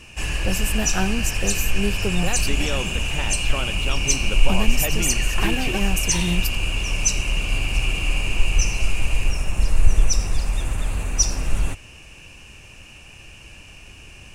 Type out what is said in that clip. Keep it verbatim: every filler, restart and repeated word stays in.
dass es eine Angst ist, nicht gemobbt zu werden. Und dann ist das allererste, du nimmst